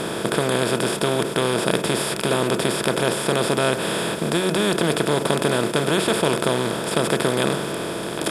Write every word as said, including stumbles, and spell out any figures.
kungahuset är stort och så här, Tyskland och tyska pressen och sådär. Du, du är ute mycket på kontinenten. Bryr sig folk om svenska kungen?